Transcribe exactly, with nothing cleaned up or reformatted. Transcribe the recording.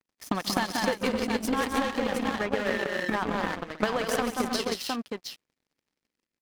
so much sense. But it, it's not like in a regular, not like, but like some kids, like some kids